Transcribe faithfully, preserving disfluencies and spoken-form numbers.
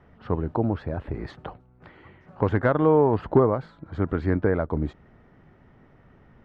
sobre cómo se hace esto. José Carlos Cuevas es el presidente de la comisión.